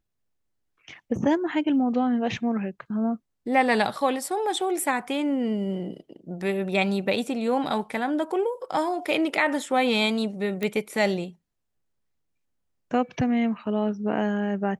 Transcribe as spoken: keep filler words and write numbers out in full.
بس اهم حاجة الموضوع ما يبقاش مرهق، فاهمة؟ لا لا لا خالص، هما شغل ساعتين ب... يعني بقية اليوم او الكلام ده كله اهو كأنك قاعدة شوية يعني ب... بتتسلي. طب تمام خلاص بقى.